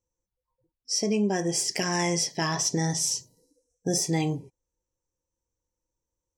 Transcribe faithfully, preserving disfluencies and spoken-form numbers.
sitting by the sky's vastness, listening.